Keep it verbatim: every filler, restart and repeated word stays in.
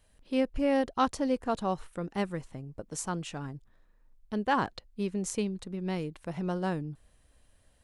He appeared utterly cut off from everything but the sunshine, and that even seemed to be made for him alone.